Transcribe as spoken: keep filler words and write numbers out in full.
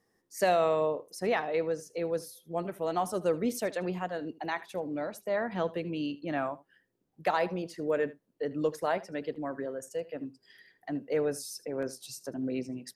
So, so yeah, it was, it was wonderful. And also the research, and we had an, an actual nurse there helping me, you know, guide me to what it, it looks like to make it more realistic. And, and it was, it was just an amazing experience.